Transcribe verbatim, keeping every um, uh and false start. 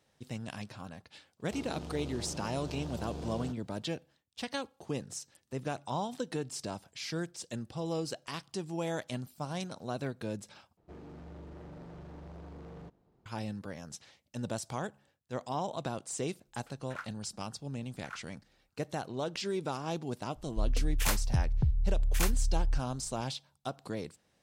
Thing iconic. Ready to upgrade your style game without blowing your budget? Check out Quince. They've got all the good stuff, shirts and polos, activewear, and fine leather goods. High-end brands. And the best part? They're all about safe, ethical, and responsible manufacturing. Get that luxury vibe without the luxury price tag. Hit up quince.com slash upgrade.